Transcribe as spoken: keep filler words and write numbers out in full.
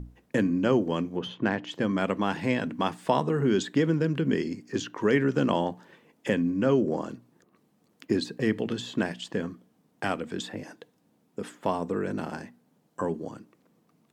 and no one will snatch them out of my hand. My Father who has given them to me is greater than all, and no one is able to snatch them out of his hand. The Father and I are one.